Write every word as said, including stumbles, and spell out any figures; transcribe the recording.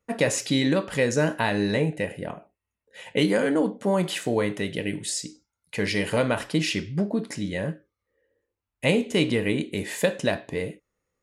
à ce qui est là présent à l'intérieur. Et il y a un autre point qu'il faut intégrer aussi, que j'ai remarqué chez beaucoup de clients. Intégrez et faites la paix